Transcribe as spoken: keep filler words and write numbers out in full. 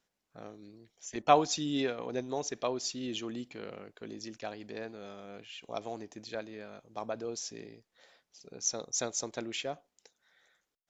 Euh, c'est pas aussi, euh, honnêtement, c'est pas aussi joli que, que les îles caribéennes. Euh, je- avant, on était déjà allé à Barbados et Saint- Saint- Santa Lucia.